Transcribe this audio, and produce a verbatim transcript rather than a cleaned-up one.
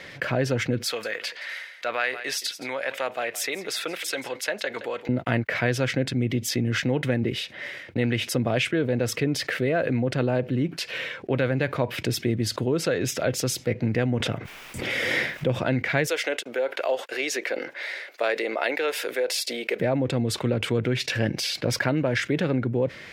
Kaiserschnitt zur Welt. Dabei ist nur etwa bei zehn bis fünfzehn Prozent der Geburten ein Kaiserschnitt medizinisch notwendig. Nämlich zum Beispiel, wenn das Kind quer im Mutterleib liegt oder wenn der Kopf des Babys größer ist als das Becken der Mutter. Doch ein Kaiserschnitt birgt auch Risiken. Bei dem Eingriff wird die Gebärmuttermuskulatur durchtrennt. Das kann bei späteren Geburten